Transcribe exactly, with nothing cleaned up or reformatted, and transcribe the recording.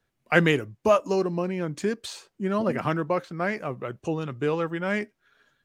I made a buttload of money on tips, you know, like a hundred bucks a night. I'd pull in a bill every night.